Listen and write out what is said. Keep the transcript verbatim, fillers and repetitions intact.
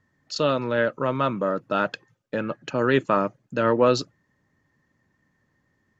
Suddenly remembered that in Tarifa there was